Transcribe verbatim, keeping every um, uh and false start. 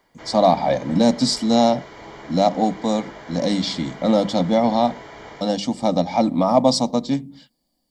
صراحة يعني لا تسلا لا أوبر لا أي شيء، أنا أتابعها. أنا أشوف هذا الحل مع بساطته